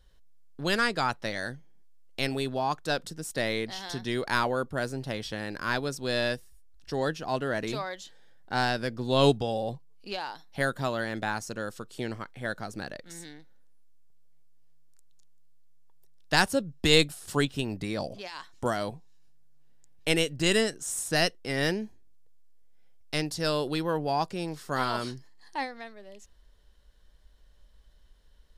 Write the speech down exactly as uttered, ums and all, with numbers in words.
when I got there and we walked up to the stage uh-huh. to do our presentation, I was with George Alderetti. George. Uh, the global yeah. hair color ambassador for Kuhn Hair Cosmetics. Mm-hmm. That's a big freaking deal. Yeah. Bro. And it didn't set in until we were walking from... Oh, I remember this.